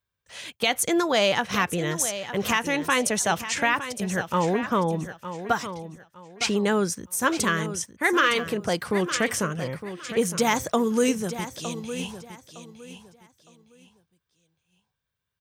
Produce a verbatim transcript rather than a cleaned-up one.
gets in the way of happiness, way of and Catherine finds herself trapped finds in her own trapped home. Her own but home. she knows that sometimes knows that her sometimes mind can play cruel tricks on her. Is death only the beginning?